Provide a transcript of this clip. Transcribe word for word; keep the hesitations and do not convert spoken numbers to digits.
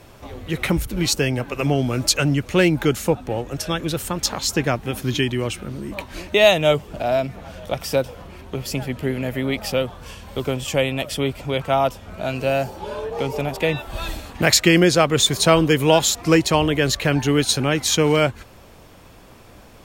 You're comfortably staying up at the moment and you're playing good football, and tonight was a fantastic advert for the J D Welsh Premier League. Yeah, no, um, like I said, we seem to be improving every week, so we'll go into training next week, work hard and uh, go to the next game. Next game is Aberystwyth Town. They've lost late on against Cefn Druid tonight, so uh,